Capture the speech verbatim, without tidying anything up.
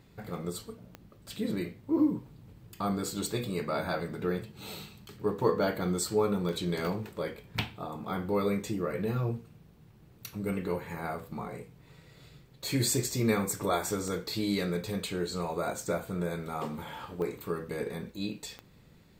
On this one, excuse me, woo, on this, just thinking about having the drink. Report back on this one and let you know. Like, um, I'm boiling tea right now. I'm gonna go have my two sixteen ounce glasses of tea and the tinctures and all that stuff, and then um, wait for a bit and eat.